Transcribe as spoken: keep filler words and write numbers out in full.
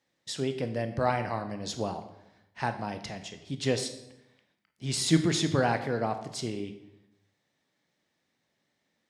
this week, and then Brian Harman as well had my attention. He just, he's super, super accurate off the tee.